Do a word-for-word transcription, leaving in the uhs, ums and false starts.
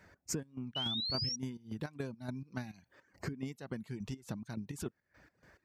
ซึ่งตามประเพณีดั้งเดิมนั้นแหมคืนนี้จะเป็นคืนที่สำคัญที่สุด